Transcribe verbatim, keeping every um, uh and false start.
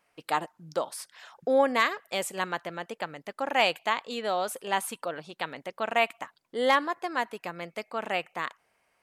dos. Una es la matemáticamente correcta y dos, la psicológicamente correcta. La matemáticamente correcta